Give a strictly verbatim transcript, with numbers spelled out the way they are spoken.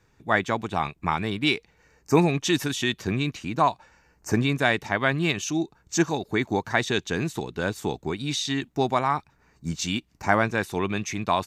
外交部长马内列总统致辞时曾经提到，曾经在台湾念书之后回国开设诊所的索国医师波波拉，以及台湾在所罗门群岛